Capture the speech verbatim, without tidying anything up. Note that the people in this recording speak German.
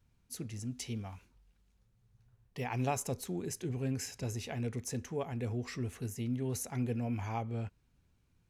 zu diesem Thema. Der Anlass dazu ist übrigens, dass ich eine Dozentur an der Hochschule Fresenius angenommen habe